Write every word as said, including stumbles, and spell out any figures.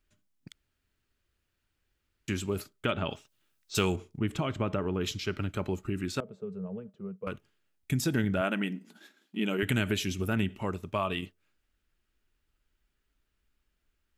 issues with gut health. So we've talked about that relationship in a couple of previous episodes, and I'll link to it. But considering that, I mean, you know, you're going to have issues with any part of the body.